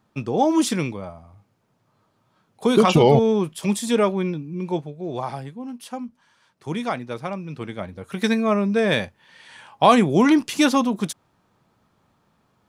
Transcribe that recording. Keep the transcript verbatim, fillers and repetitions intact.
너무 싫은 거야. 거기 그렇죠. 가서도 정치질 하고 있는 거 보고 와 이거는 참 도리가 아니다. 사람들은 도리가 아니다. 그렇게 생각하는데 아니 올림픽에서도 그